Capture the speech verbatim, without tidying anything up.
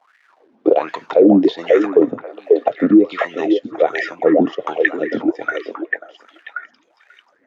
Para encontrar un diseño adecuado, a medida que fundáis un plan, un concurso, un internacional.